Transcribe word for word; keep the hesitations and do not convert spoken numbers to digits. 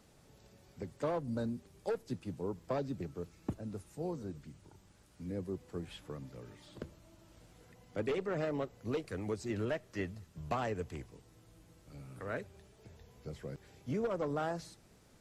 The government of the people, by the people, and for the people, never pushed from others. But Abraham Lincoln was elected by the people, uh, correct? That's right. You are the last